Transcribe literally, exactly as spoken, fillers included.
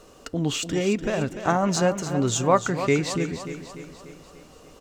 het onderstrepen en het aanzetten van de zwakke geestelijke